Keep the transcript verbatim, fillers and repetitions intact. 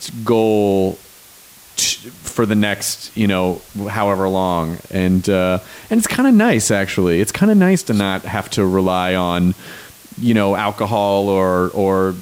goal t- for the next, you know, however long. And uh, and it's kind of nice, actually. It's kind of nice to not have to rely on, you know, alcohol or or